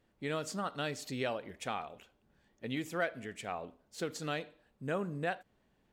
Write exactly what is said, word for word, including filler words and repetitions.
You know, it's not nice to yell at your child, and you threatened your child. So tonight, no net.